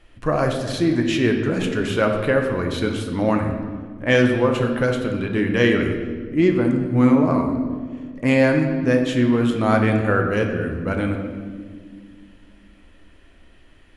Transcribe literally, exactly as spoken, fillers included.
Surprised to see that she had dressed herself carefully since the morning, as was her custom to do daily, even when alone, and that she was not in her bedroom, but in a